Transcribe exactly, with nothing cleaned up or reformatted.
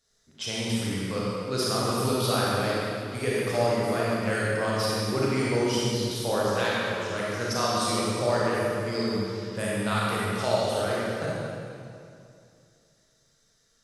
change for you. But listen, on the flip side, right, you get the call, you're fighting with Derek Brunson. What are the emotions as far as that goes, right? Because that's obviously a far different feeling than not getting calls, right?